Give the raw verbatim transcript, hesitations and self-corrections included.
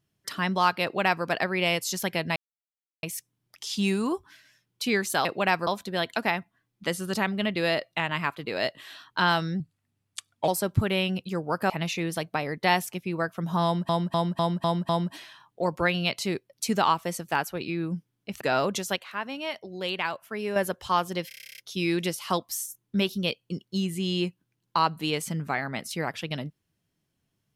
time block it, whatever. But every day it's just like a nice, nice cue to yourself, whatever, to be like, okay, this is the time I'm going to do it and I have to do it. Um, also putting your workout tennis shoes like by your desk if you work from home, home, home, home, home, home, or bringing it to, to the office if that's what you if go. Just like having it laid out for you as a positive cue just helps making it an easy, obvious environment. So you're actually going to